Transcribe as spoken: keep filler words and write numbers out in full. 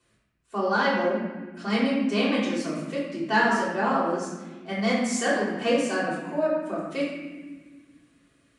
For libel, claiming damages of fifty thousand dollars and then settled the case out of court for fifty